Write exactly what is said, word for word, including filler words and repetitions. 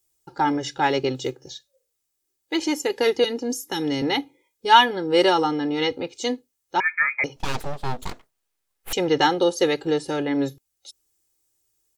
karmaşık hale gelecektir. beş S ve kalite yönetim sistemlerine yarının veri alanlarını yönetmek için daha ihtiyacımız olacak. Şimdiden dosya ve klasörlerimizi